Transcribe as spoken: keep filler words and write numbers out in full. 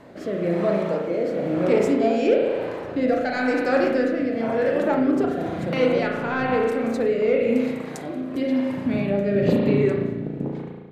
Ser bien bonito que es. Que sí, y los canales de historia y todo eso, y a mi abuelo le gusta mucho eh, viajar, le gusta mucho leer y, y eso. Mira qué vestido.